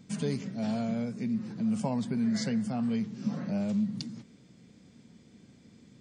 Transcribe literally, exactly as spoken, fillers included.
Uh, in, and the farm's been in the same family um,